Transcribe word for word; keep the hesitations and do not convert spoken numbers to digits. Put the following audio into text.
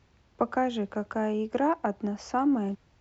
покажи какая игра одна самая